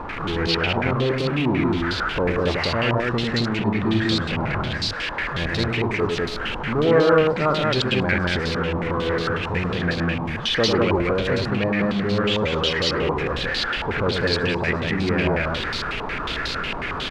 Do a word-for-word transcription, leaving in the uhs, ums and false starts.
Which countless moves over the hard-thinking conclusion sometimes. And I think it's more, not just a matter of thinking and struggling with it, I think men more so struggle with it, because there's this idea